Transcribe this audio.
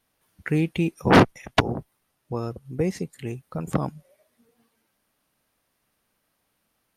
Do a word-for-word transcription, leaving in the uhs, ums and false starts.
Treaty of Abo were basically confirmed.